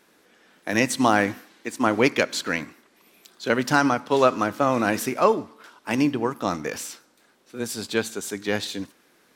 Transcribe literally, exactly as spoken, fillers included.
And it's my it's my wake-up screen. So every time I pull up my phone, I see, oh, I need to work on this. So this is just a suggestion.